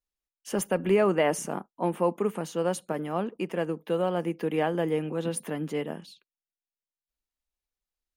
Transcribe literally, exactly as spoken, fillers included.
S'establí a Odessa, on fou professor d'espanyol i traductor de l'Editorial de Llengües Estrangeres.